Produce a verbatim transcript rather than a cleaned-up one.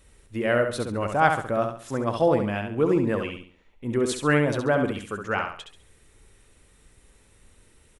The Arabs of North Africa fling a holy man willy-nilly into a spring as a remedy for drought.